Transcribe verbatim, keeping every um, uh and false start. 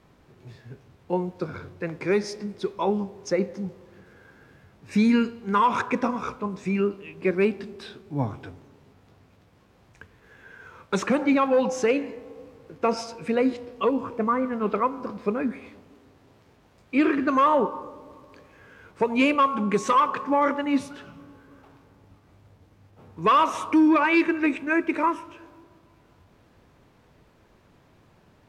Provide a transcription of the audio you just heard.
unter den Christen zu allen Zeiten viel nachgedacht und viel geredet worden. Es könnte ja wohl sein, dass vielleicht auch dem einen oder anderen von euch irgendwann von jemandem gesagt worden ist, was du eigentlich nötig hast.